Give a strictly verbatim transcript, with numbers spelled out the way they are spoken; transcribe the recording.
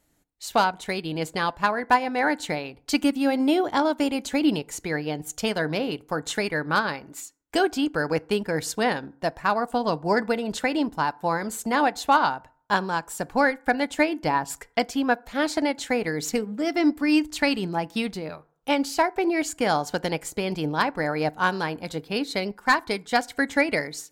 Schwab Trading is now powered by Ameritrade to give you a new elevated trading experience tailor-made for trader minds. Go deeper with Thinkorswim, the powerful award-winning trading platforms now at Schwab. Unlock support from the Trade Desk, a team of passionate traders who live and breathe trading like you do. And sharpen your skills with an expanding library of online education crafted just for traders.